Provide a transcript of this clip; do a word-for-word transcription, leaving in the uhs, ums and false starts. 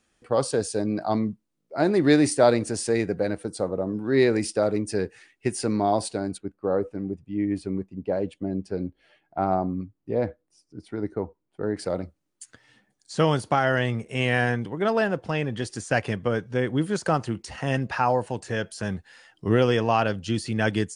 process, and I'm only really starting to see the benefits of it. I'm really starting to hit some milestones with growth and with views and with engagement. And um, yeah, it's, it's really cool. It's very exciting. So inspiring. And we're going to land the plane in just a second, but the, we've just gone through ten powerful tips and really a lot of juicy nuggets